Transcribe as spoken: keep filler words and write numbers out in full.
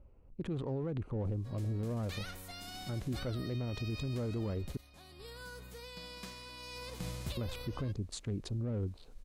It was all ready for him on his arrival, and he presently mounted it and rode away to less frequented streets and roads.